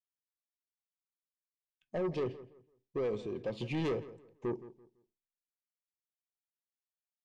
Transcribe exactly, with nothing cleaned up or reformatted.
Ah, ok. Ouais, c'est particulier. Faut-